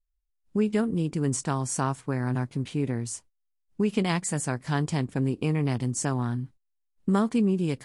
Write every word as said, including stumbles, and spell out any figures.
We don't need to install software on our computers. We can access our content from the internet and so on. Multimedia